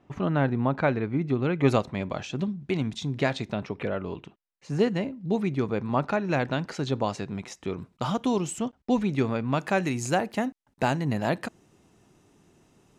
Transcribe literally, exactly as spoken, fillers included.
önerdiğim makalelere ve videolara göz atmaya başladım. Benim için gerçekten çok yararlı oldu. Size de bu video ve makalelerden kısaca bahsetmek istiyorum. Daha doğrusu bu video ve makaleleri izlerken bende neler